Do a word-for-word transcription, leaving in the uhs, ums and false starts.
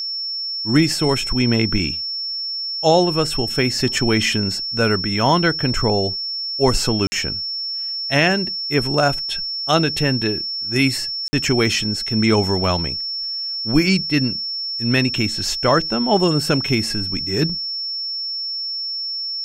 resourced we may be, all of us will face situations that are beyond our control or solution. And if left unattended, these situations can be overwhelming. We didn't, in many cases, start them, although in some cases we did.